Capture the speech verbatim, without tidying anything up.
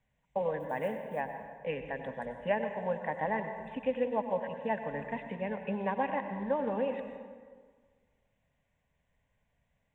O en Valencia, eh, tanto el valenciano como el catalán sí que es lengua cooficial con el castellano, en Navarra no lo es.